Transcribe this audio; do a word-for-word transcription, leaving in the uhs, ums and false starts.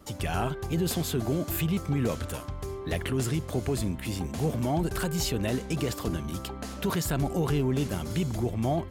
Ticard et de son second Philippe Mulhaupt. La closerie propose une cuisine gourmande, traditionnelle et gastronomique, tout récemment auréolée d'un bib gourmand